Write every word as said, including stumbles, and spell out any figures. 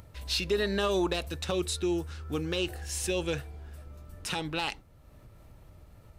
She didn't know that the toadstool would make Silver turn black.